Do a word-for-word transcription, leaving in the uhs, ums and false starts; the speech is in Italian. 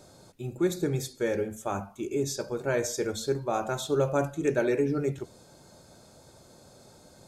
In questo emisfero, infatti, essa potrà essere osservata solo a partire dalle regioni tropicali.